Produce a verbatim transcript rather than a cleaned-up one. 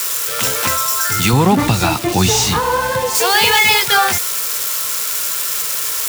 ヨーロッパが美味しい。そう言われると